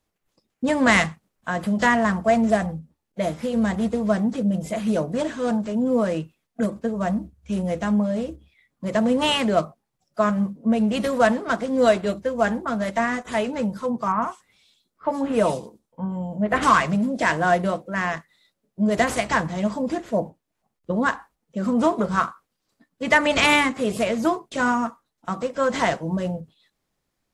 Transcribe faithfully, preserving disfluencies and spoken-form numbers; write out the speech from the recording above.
Nhưng mà à, chúng ta làm quen dần để khi mà đi tư vấn thì mình sẽ hiểu biết hơn cái người được tư vấn thì người ta mới người ta mới nghe được. Còn mình đi tư vấn mà cái người được tư vấn mà người ta thấy mình không có không hiểu, người ta hỏi mình không trả lời được là người ta sẽ cảm thấy nó không thuyết phục, đúng không ạ? Thì không giúp được họ. Vitamin E thì sẽ giúp cho uh, cái cơ thể của mình